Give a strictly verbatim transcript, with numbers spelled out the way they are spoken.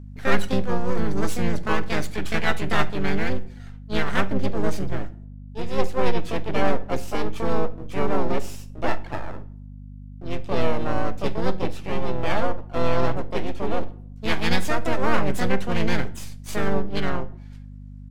encourage people who listen to this podcast to check out your documentary. You know, how can people listen to it? Easiest way to check it out, essential journalists dot com. You can uh, take a look at streaming now, and I hope that you tune in. Yeah, and it's not that long. It's under twenty minutes. So, you know,